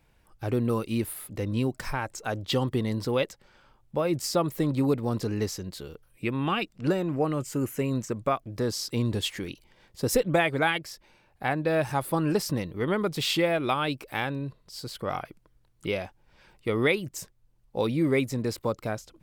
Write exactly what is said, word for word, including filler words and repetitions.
I don't know if the new cats are jumping into it, but it's something you would want to listen to. You might learn one or two things about this industry. So sit back, relax, and uh, have fun listening. Remember to share, like, and subscribe. Yeah. Your rate, or you rating this podcast,